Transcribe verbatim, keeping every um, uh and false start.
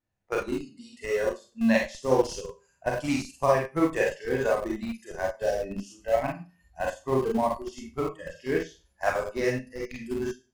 Police details next also. At least five protesters are believed to have died in Sudan, as pro-democracy protesters have again taken to the